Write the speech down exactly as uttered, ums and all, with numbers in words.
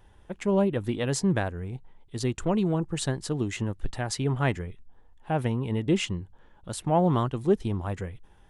Electrolyte of the Edison battery is a twenty-one percent solution of potassium hydrate, having, in addition, a small amount of lithium hydrate.